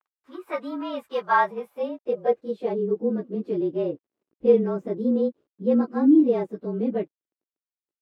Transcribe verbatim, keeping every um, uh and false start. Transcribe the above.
ویں صدی میں اس کے بعض حصے تبت کی شاہی حکومت میں چلے گئے، پھر نو صدی میں یہ مقامی ریاستوں میں بٹ